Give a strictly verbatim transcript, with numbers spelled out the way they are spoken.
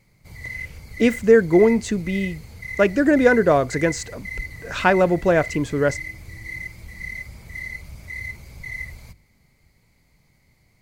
if they're going to be, like, they're going to be underdogs against high-level playoff teams for the rest